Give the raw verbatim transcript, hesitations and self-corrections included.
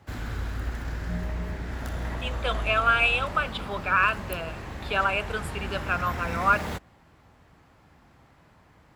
Então, ela é uma advogada que ela é transferida para Nova York.